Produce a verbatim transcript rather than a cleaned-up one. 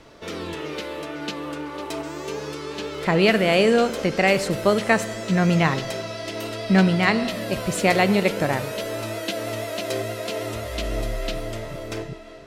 Javier de Aedo te trae su podcast Nominal. Nominal, especial año electoral.